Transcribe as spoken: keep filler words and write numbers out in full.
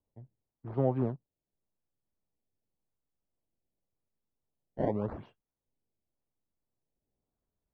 Ils ont envie, hein. Oh, merci.